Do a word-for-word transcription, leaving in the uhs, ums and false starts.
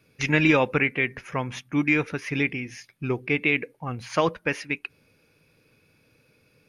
Originally operated from studio facilities located on South Pacific.